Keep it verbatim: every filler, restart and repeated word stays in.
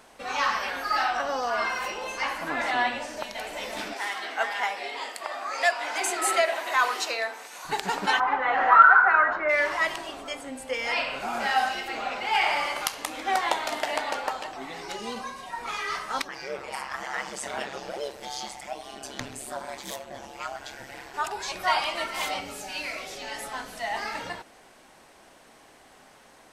Okay. Nope, this instead of a power chair. A power chair. How do you need this instead? So if I do this. You're gonna give me? Oh my goodness. I, I just can't believe that she's taking to you so much more than a power chair. How will she? It's an independent spirit. She just wants to.